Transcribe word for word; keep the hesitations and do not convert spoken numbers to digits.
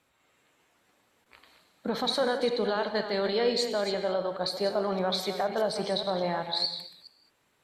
Professora titular de Teoria i Història de l'Educació de la Universitat de les Illes Balears.